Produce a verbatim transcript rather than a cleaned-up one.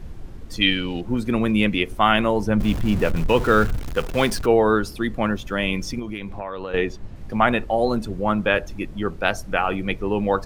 to who's going to win the N B A Finals, M V P Devin Booker, to point scorers, three-pointers drained, single-game parlays. Combine it all into one bet to get your best value, make it a little more